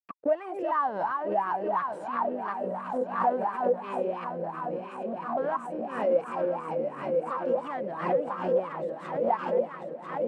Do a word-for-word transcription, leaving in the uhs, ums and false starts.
¿Cuál es la, la, la, la acción